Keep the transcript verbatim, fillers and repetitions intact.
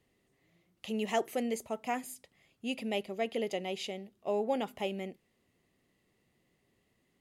Can you help fund this podcast? You can make a regular donation or a one-off payment